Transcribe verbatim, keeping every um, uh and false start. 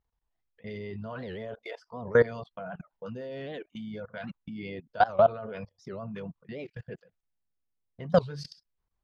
eh, no leer diez correos para responder y, organi- y eh, dar la organización de un proyecto, etcétera. Entonces,